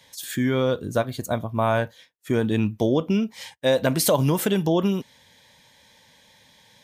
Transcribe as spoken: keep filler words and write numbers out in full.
für, sage ich jetzt einfach mal, für den Boden, äh, dann bist du auch nur für den Boden